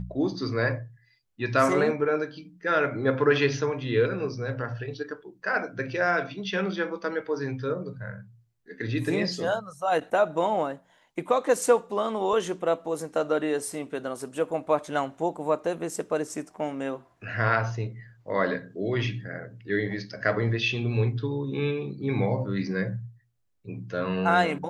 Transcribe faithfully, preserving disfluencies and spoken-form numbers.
custos, né? E eu tava Sim. lembrando aqui, cara, minha projeção de anos, né, pra frente, daqui a pouco. Cara, daqui a vinte anos já vou estar me aposentando, cara. Acredita Vinte nisso? anos? Ai, tá bom, ai. E qual que é seu plano hoje para aposentadoria, assim, Pedrão? Você podia compartilhar um pouco? Eu vou até ver se é parecido com o meu. Ah, sim. Olha, hoje, cara, eu invisto, acabo investindo muito em imóveis, né? Ah, Então, em bom